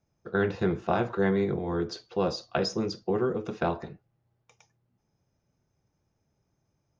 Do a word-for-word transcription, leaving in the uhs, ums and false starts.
Earned him five Grammy Awards plus Iceland's Order of the Falcon.